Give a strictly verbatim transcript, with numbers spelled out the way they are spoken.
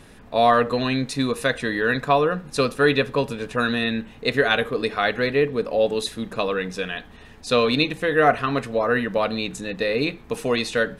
are going to affect your urine color. So it's very difficult to determine if you're adequately hydrated with all those food colorings in it. So you need to figure out how much water your body needs in a day before you start